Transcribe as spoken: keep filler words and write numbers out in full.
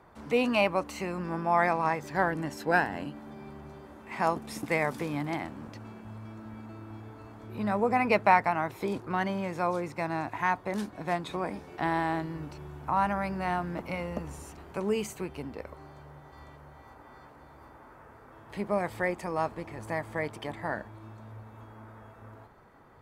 Being able to memorialize her in this way helps there be an end. You know, we're gonna get back on our feet. Money is always gonna happen eventually, and honoring them is the least we can do. People are afraid to love because they're afraid to get hurt.